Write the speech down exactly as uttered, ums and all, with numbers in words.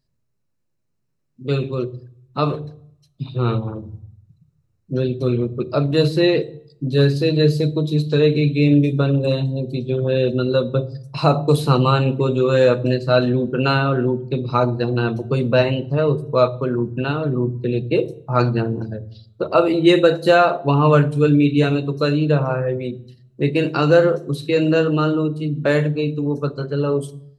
बिल्कुल। अब हाँ हाँ, बिल्कुल बिल्कुल। अब जैसे जैसे जैसे कुछ इस तरह के गेम भी बन गए हैं कि जो है मतलब आपको सामान को जो है अपने साथ लूटना है और लूट के भाग जाना है। वो कोई बैंक है, उसको आपको लूटना है और लूट के लेके भाग जाना है। तो अब ये बच्चा वहाँ वर्चुअल मीडिया में तो कर ही रहा है भी, लेकिन अगर उसके अंदर मान लो चीज बैठ गई तो वो पता चला उस